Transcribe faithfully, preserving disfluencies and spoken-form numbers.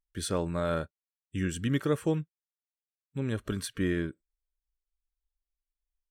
писал на ю эс би микрофон. Ну, у меня, в принципе,